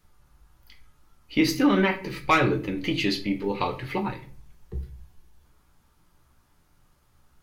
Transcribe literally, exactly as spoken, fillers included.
He is still an active pilot and teaches people how to fly.